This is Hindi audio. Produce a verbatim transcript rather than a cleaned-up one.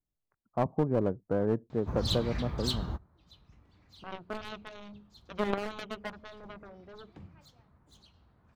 आपको क्या लगता है वित्त खर्चा करना सही है? बिल्कुल नहीं सही। जो लोन लेके करते हैं मुझे तो उनके